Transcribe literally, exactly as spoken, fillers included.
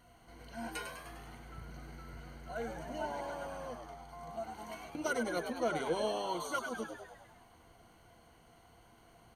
아유, 통갈입니다, 통갈이. 오, 시작부터.